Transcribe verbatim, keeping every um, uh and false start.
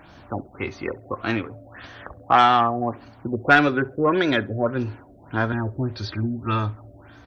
some case here. So anyway, uh, the time of this filming, I haven't, I haven't had time to sleep. Uh,